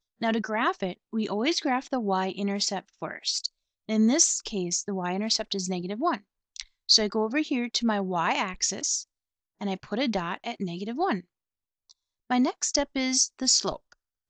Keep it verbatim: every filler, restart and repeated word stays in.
Now to graph it, we always graph the y-intercept first. In this case, the y-intercept is negative one. So I go over here to my y-axis, and I put a dot at negative one. My next step is the slope.